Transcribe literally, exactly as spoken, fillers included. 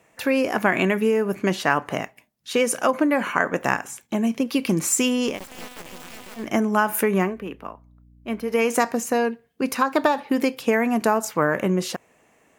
three of our interview with Michelle Pick. She has opened her heart with us, and I think you can see and love for young people. In today's episode, we talk about who the caring adults were in Michelle